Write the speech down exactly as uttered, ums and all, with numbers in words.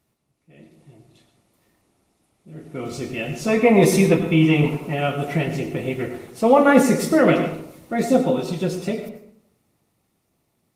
Okay, and there it goes again. So again, you see the beating of the transient behavior. So one nice experiment, very simple, is you just take